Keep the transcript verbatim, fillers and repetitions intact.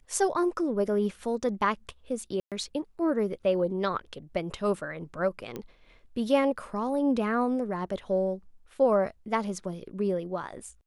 So Uncle Wiggily folded back his ears in order that they would not get bent over and broken, began crawling down the rabbit hole, for that is what it really was.